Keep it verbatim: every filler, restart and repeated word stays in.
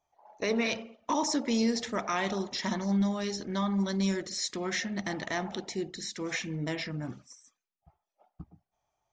They may also be used for idle channel noise, nonlinear distortion, and amplitude distortion measurements.